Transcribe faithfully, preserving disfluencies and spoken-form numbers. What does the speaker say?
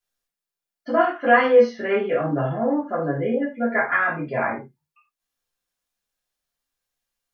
Twa frijers freegje om de hân fan de leaflike Abigail.